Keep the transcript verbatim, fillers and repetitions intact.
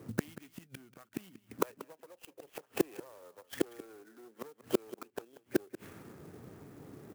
pays décide de partir, bah, il va falloir se concerter, hein, parce que le vote britannique